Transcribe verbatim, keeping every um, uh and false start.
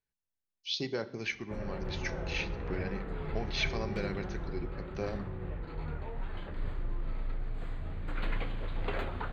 Şey bir arkadaş grubum vardı. Biz çok kişiydik böyle hani on kişi falan beraber takılıyorduk. Hatta